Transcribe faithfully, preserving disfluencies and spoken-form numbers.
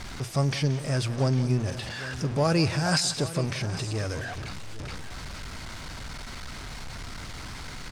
to function as one unit. The body has to function together.